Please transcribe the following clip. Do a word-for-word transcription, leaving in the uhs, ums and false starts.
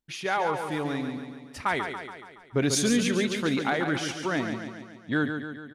shower feeling tired. But as soon as you reach for the Irish Spring, you're